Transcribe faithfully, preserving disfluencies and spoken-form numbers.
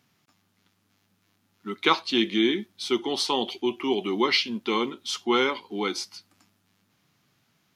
Le quartier gay se concentre autour de Washington Square West.